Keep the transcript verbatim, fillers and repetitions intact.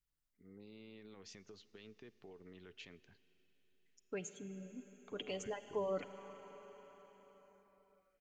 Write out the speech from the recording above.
mil novecientos veinte por mil ochenta. Pues sí, porque es la Correcto. cor.